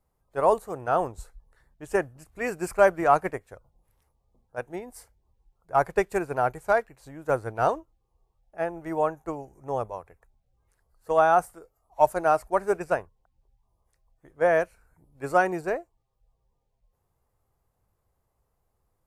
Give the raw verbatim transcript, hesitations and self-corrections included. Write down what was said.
there are also nouns. We said please describe the architecture, that means the architecture is an artifact, it is used as a noun and we want to know about it. So, I asked often ask what is the design, where design is a